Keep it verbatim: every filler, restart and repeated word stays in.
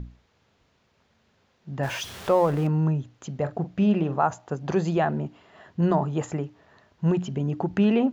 Да что ли мы тебя купили, вас-то с друзьями, но если мы тебя не купили,